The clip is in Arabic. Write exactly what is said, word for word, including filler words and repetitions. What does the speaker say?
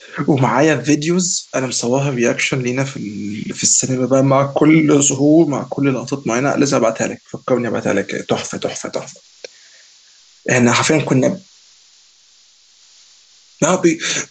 ومعايا فيديوز انا مصورها رياكشن لينا في ال... في السينما بقى، مع كل ظهور، مع كل لقطات معينه. لازم ابعتها لك، فكرني ابعتها لك. تحفه تحفه تحفه. احنا حرفيا كنا. لا بي...